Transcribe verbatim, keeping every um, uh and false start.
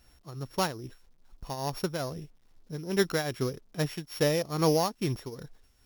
on the Flyleaf, Paul Savelli, an undergraduate, I should say, on a walking tour.